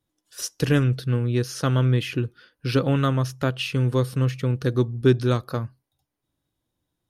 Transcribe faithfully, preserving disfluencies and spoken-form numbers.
Wstrętną jest sama myśl, że ona ma stać się własnością tego bydlaka.